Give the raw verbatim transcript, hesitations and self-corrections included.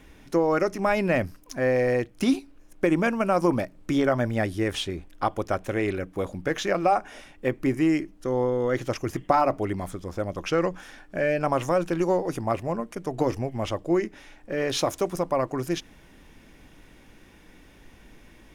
Το ερώτημα είναι ε, τι περιμένουμε να δούμε. Πήραμε μια γεύση από τα τρέιλερ που έχουν παίξει, αλλά επειδή το έχετε ασχοληθεί πάρα πολύ με αυτό το θέμα, το ξέρω, ε, να μας βάλετε λίγο, όχι μας μόνο, και τον κόσμο που μας ακούει, ε, σε αυτό που θα παρακολουθήσει.